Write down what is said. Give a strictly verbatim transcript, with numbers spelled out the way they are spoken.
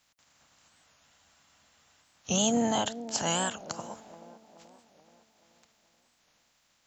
иннер циркл